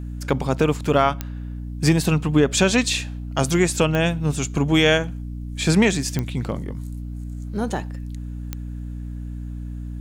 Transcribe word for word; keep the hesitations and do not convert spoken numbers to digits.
bohaterów, która z jednej strony próbuje przeżyć, a z drugiej strony, no cóż, próbuje się zmierzyć z tym King Kongiem. No tak.